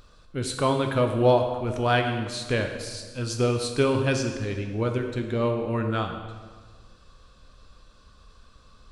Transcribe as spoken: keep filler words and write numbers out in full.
Raskolnikov walked with lagging steps, as though still hesitating whether to go or not.